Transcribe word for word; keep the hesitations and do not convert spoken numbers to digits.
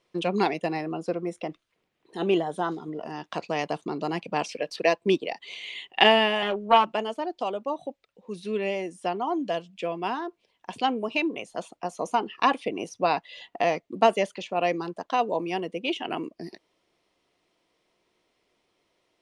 انجام نمیدن. منظورم است که همین لحظه هم قتل هدفمندانه که بر صورت صورت میگیره و به نظر طالبان خب حضور زنان در جامعه اصلا مهم نیست، اساسا حرف نیست و بعضی از کشورهای منطقه و میان دیگهشان هم